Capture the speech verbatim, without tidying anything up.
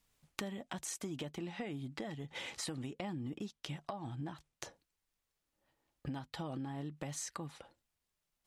att stiga till höjder som vi ännu icke anat. Nathanael Beskov.